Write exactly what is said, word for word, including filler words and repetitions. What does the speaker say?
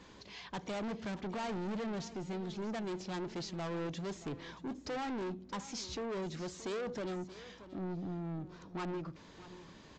Até no próprio Guaíra nós fizemos lindamente lá no Festival Eu de Você. O Tony assistiu Eu de Você, o Tony é um, um, um amigo